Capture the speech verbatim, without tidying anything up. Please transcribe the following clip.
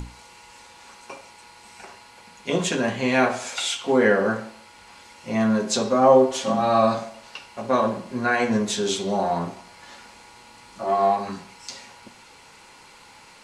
inch and a half square, and it's about uh, about nine inches long. Um,